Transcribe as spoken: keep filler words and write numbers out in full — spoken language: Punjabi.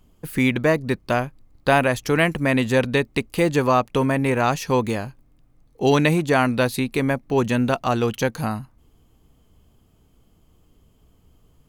ਫੀਡਬੈਕ ਦਿੱਤਾ ਤਾਂ ਰੈਸਟੋਰੈਂਟ ਮੈਨੇਜਰ ਦੇ ਤਿੱਖੇ ਜਵਾਬ ਤੋਂ ਮੈਂ ਨਿਰਾਸ਼ ਹੋ ਗਿਆ। ਉਹ ਨਹੀਂ ਜਾਣਦਾ ਸੀ ਕਿ ਮੈਂ ਭੋਜਨ ਦਾ ਆਲੋਚਕ ਹਾਂ।